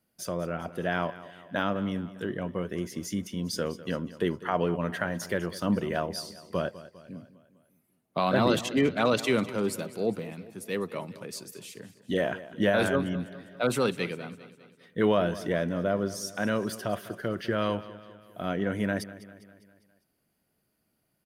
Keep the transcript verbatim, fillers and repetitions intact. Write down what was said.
saw that it opted out. Now, I mean, they're, you know, both A C C teams, so, you know, they would probably want to try and schedule somebody else, but. Well, and L S U, L S U imposed that bowl ban because they were going places this year. Yeah, yeah. That was, really, I mean, that was really big of them. It was, yeah. No, that was, I know it was tough for Coach O. Uh, you know, he and I